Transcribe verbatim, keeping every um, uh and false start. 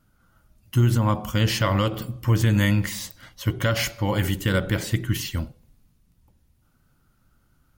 Deux ans après, Charlotte Posenenske se cache pour éviter la persécution.